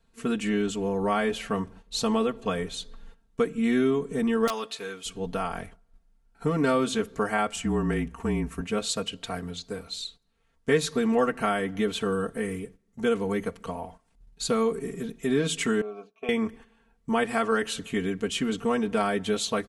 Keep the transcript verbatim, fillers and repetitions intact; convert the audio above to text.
for the Jews will arise from some other place, but you and your relatives will die. Who knows if perhaps you were made queen for just such a time as this?" Basically, Mordecai gives her a bit of a wake-up call. So it, it is true that the king might have her executed, but she was going to die just like